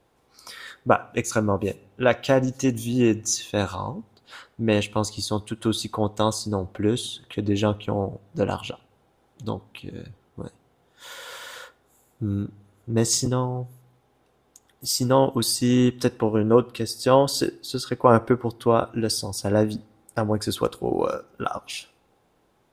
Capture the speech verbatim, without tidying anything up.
Bah, extrêmement bien. La qualité de vie est différente, mais je pense qu'ils sont tout aussi contents, sinon plus, que des gens qui ont de l'argent. Donc, euh, ouais. Hmm. Mais sinon, sinon aussi, peut-être pour une autre question, ce ce serait quoi un peu pour toi le sens à la vie? À moins que ce soit trop euh, large.